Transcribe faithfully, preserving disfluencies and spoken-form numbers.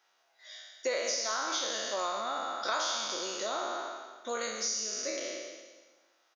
Der islamische Reformer Raschid Rida polemisierte